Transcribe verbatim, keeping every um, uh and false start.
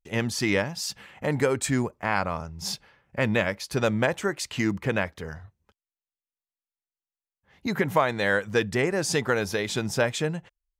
M C S and go to Add-ons, and next to the Metrics Cube connector. You can find there the Data Synchronization section